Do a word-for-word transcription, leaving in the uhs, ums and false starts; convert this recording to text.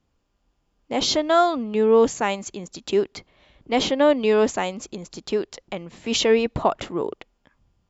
National Neuroscience Institute National Neuroscience Institute and Fishery Port Road